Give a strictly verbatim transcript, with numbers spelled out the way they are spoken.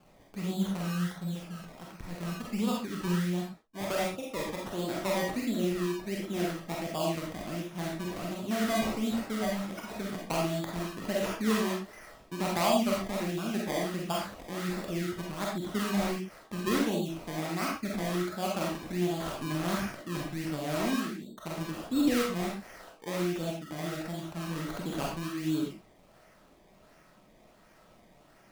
Noch üben, also es ist so, dass die Therapien würde ich mir bei der Baumwolle einhalten. Und ich habe dann nicht so, dass ich das bauen kann. Ich habe das Spielen und der Baumwolle hat den Mandelbaum gewacht und in privaten Kindern Bewegung von Nacht mit meinem Körper und mir Nacht mit dem Baum, kommt das Spiegel, ne? Und der Baum kann ich dann so richtig lachen wie